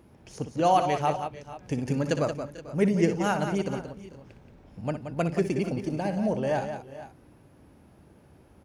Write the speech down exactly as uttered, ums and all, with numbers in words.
สุดยอดเลยครับถึงถึงมันจะแบบไม่ได้เยอะมากนะพี่แต่มันมันมันคือสิ่งที่ผมกินได้ทั้งหมดเลยอะ